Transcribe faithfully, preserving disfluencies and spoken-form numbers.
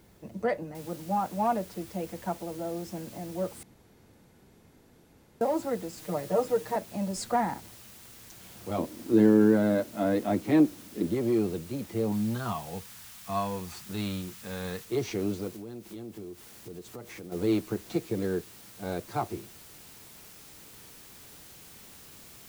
Britain. They would want wanted to take a couple of those and, and work. Those were destroyed. Those were cut into scrap. Well, there, uh, I, I can't give you the detail now of the uh, issues that went into the destruction of a particular uh, copy.